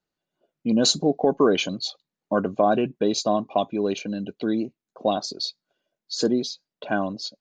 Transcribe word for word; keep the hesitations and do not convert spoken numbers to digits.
Municipal corporations are divided based on population into three classes: cities, towns,